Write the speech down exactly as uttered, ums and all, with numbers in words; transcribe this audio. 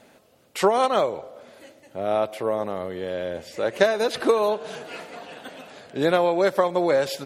Toronto. Ah, Toronto, yes. Okay, that's cool. You know, we're from the West.